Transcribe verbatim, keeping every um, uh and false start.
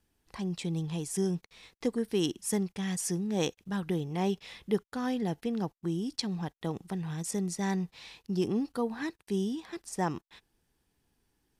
Thanh Truyền hình Hải Dương. Thưa quý vị, dân ca xứ Nghệ bao đời nay được coi là viên ngọc quý trong hoạt động văn hóa dân gian. Những câu hát ví, hát dặm